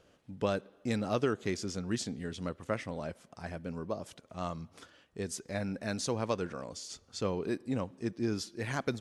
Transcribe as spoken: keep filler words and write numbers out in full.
But in other cases in recent years in my professional life, I have been rebuffed. Um, it's and and so have other journalists. So it, you know, it is it happens